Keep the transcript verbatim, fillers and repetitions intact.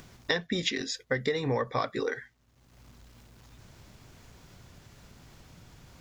and beaches are getting more popular.